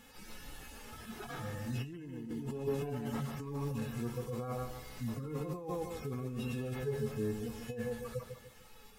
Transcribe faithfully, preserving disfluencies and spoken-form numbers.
自由に動画をすることがどれほど必要になっているかとして